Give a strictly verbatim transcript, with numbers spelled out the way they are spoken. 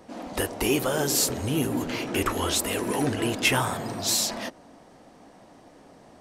The Devas knew it was their only chance.